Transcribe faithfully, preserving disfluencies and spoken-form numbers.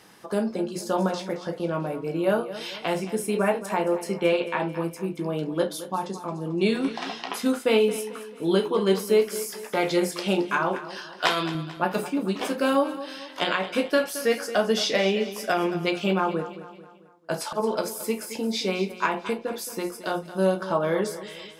Welcome. Thank you so much for clicking on my video. As you can see by the title, today I'm going to be doing lip swatches on the new Too Faced liquid lipsticks that just came out um, like a few weeks ago, and I picked up six of the shades. Um, they came out with a total of sixteen shades. I picked up six of the colors,